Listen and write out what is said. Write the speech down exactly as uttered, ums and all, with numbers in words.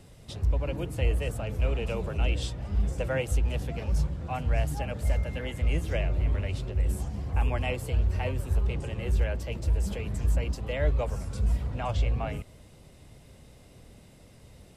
But what I would say is this: I've noted overnight the very significant unrest and upset that there is in Israel in relation to this. And we're now seeing thousands of people in Israel take to the streets and say to their government, not in mine.